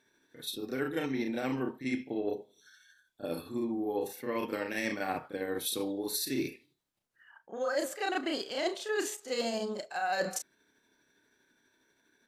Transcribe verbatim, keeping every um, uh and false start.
So there are going to be a number of people uh, who will throw their name out there, so we'll see. Well, it's going to be interesting uh,